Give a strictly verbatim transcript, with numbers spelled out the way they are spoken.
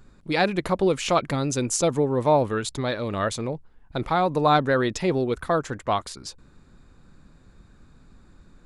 We added a couple of shotguns and several revolvers to my own arsenal, and piled the library table with cartridge boxes.